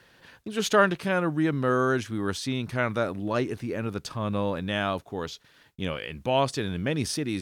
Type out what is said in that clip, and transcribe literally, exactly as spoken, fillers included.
things are starting to kind of reemerge. We were seeing kind of that light at the end of the tunnel. And now, of course, you know, in Boston and in many cities,